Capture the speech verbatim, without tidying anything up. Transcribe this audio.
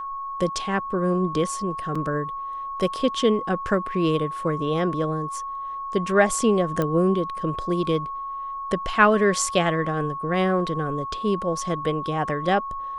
the tap room disencumbered, the kitchen appropriated for the ambulance, the dressing of the wounded completed. The powder scattered on the ground and on the tables had been gathered up,